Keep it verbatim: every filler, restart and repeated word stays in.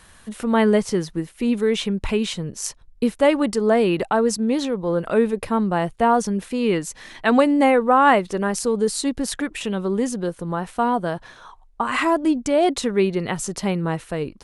for my letters with feverish impatience. If they were delayed, I was miserable and overcome by a thousand fears, and when they arrived and I saw the superscription of Elizabeth or my father, I hardly dared to read and ascertain my fate.